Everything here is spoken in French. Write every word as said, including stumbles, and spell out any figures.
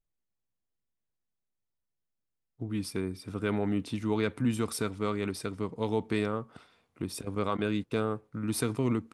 Oui, c'est c'est vraiment multijoueur. Il y a plusieurs serveurs. Il y a le serveur européen, le serveur américain. Le serveur le